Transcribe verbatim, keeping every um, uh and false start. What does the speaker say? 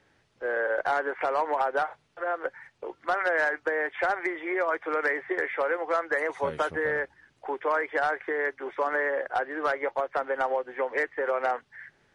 عرض سلام و ادب دارم. من به چند ویژگی آیت الله رئیسی اشاره میکنم در این فرصت کوتاهی که هر که دوستان عزیز و اگه خواستم به نماز جمعه تهرانم